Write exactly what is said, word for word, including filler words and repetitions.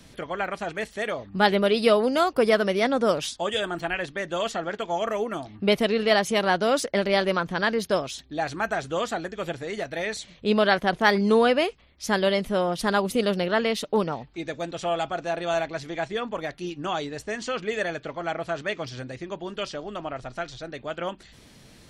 Trocolas Rozas B cero. Valdemorillo uno, Collado Mediano dos. Hoyo de Manzanares B dos, Alberto Cogorro uno. Becerril de la Sierra dos, El Real de Manzanares dos. Las Matas dos, Atlético Cercedilla tres. Y Moralzarzal nueve, San Lorenzo, San Agustín Los Negrales uno. Y te cuento solo la parte de arriba de la clasificación porque aquí no hay descensos. Líder Electrocolas Rozas B con sesenta y cinco puntos, segundo Moralzarzal sesenta y cuatro.